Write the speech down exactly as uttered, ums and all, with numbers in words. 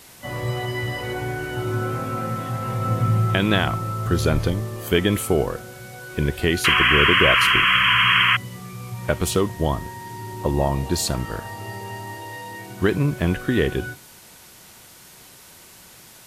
And now, presenting Fig and Four, in the case of The Greater Gatsby. Episode one, A Long December. Written and created